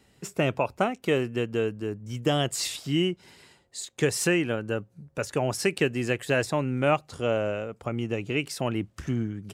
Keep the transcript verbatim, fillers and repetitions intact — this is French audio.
C'est important que de, de, de, d'identifier ce que c'est, là, de, parce qu'on sait qu'il y a des accusations de meurtre euh, premier degré qui sont les plus